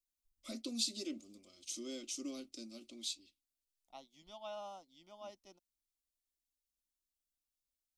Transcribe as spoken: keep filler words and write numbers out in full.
활동 시기를 묻는 거예요. 주에, 주로 할 때는 활동 시기. 아, 유명하, 유명할 때는